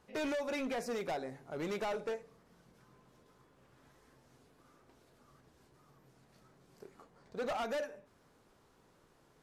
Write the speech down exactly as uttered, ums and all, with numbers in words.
Lowering कैसे निकालें, अभी निकालते। तो देखो, तो देखो अगर